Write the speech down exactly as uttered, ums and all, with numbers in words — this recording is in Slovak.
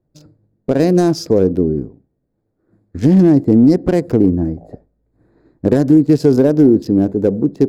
prenasledujú. Žehnajte, nepreklínajte. Radujte sa s radujúcimi, a teda buďte